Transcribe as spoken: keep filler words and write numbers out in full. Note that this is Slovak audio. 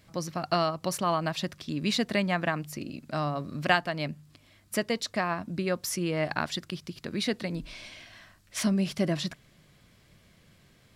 pozva, uh, poslala na všetky vyšetrenia v rámci uh, vrátane cé téčka, biopsie a všetkých týchto vyšetrení. Som ich teda všetky